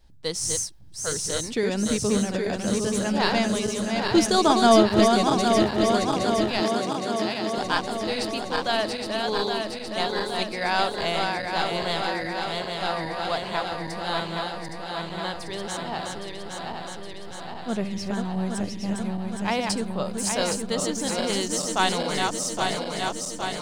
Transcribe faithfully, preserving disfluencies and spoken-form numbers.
this person. It's true, and the people who never got noticed, and their families who still don't know if they're There's people that will never figure out and never know what happened to them, and that's really sad. Really, really sad. Really, really sad. What are his final words? I have two quotes. So this isn't his final words. Final words. Final.